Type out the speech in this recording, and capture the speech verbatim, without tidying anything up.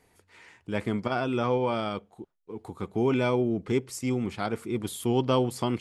لكن بقى اللي هو كو- كوكاكولا وبيبسي ومش عارف ايه بالصودا وصن